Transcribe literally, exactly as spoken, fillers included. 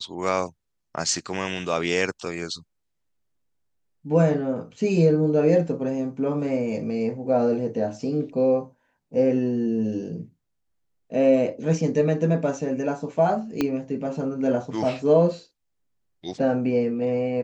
has jugado, así como en mundo abierto y eso. Bueno, sí, el mundo abierto, por ejemplo, me, me he jugado el G T A cinco, el... eh, recientemente me pasé el de las sofás y me estoy pasando el de las sofás Uf, dos. uf, También me